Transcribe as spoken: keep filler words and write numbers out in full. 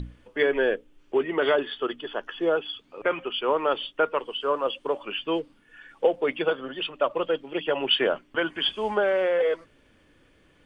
η οποία είναι πολύ μεγάλης ιστορικής αξίας, πέμπτος αιώνας, τέταρτος αιώνας π.Χ., όπου εκεί θα δημιουργήσουμε τα πρώτα υποβρύχια μουσεία. Ευελπιστούμε